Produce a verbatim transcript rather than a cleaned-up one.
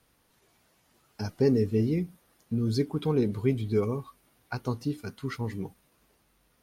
À peine éveillés, nous écoutons les bruits du dehors, attentifs à tout changement.